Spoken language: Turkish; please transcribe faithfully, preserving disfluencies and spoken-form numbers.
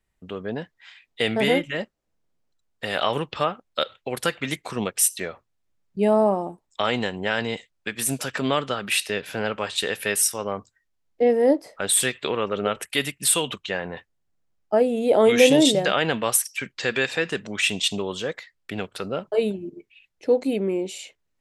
o beni. Hı N B A hı. ile e, Avrupa e, ortak bir lig kurmak istiyor. Ya. Aynen yani ve bizim takımlar da abi işte Fenerbahçe, Efes falan. Evet. Hani sürekli oraların artık gediklisi olduk yani. Ay Bu aynen işin içinde öyle. aynen basket Türk T B F de bu işin içinde olacak bir noktada. Ay çok iyiymiş.